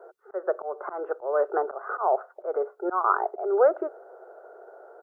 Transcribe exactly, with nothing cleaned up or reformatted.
physical, tangible, whereas mental health, it is not. And where do you